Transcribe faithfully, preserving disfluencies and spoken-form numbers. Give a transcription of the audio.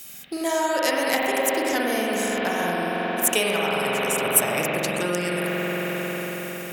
No, I mean, I think it's becoming, um, it's gaining a lot of interest, let's say, particularly in